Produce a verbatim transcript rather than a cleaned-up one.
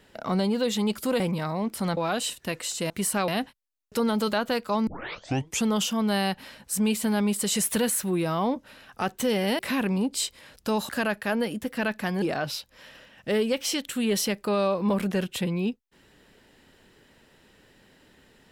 one nie dość, że niektóre nią, co nabyłaś w tekście, pisały, to na dodatek on przenoszone z miejsca na miejsce się stresują, a ty karmić to karakany i te karakany jasz. Jak się czujesz jako morderczyni?